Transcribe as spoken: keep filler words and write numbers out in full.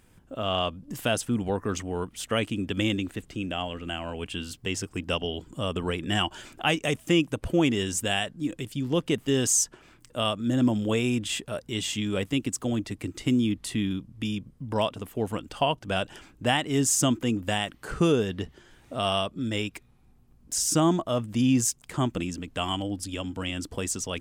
uh, fast food workers were striking, demanding fifteen dollars an hour, which is basically double uh, the rate now. I, I think the point is that, you know, if you look at this Uh, minimum wage uh, issue, I think it's going to continue to be brought to the forefront and talked about. That is something that could uh, make some of these companies, McDonald's, Yum Brands, places like